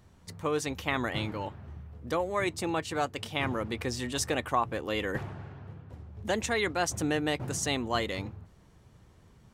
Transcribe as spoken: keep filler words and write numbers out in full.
Pose and camera angle. Don't worry too much about the camera because you're just gonna crop it later. Then try your best to mimic the same lighting.